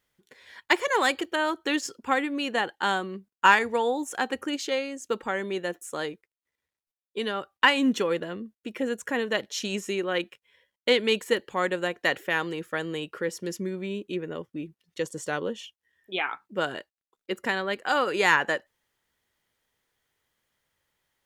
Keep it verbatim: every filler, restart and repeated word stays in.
I kinda like it though. There's part of me that, um, eye rolls at the cliches, but part of me that's like, you know, I enjoy them because it's kind of that cheesy, like, it makes it part of, like, that family-friendly Christmas movie, even though we just established. Yeah. But it's kinda like, "Oh, yeah, that"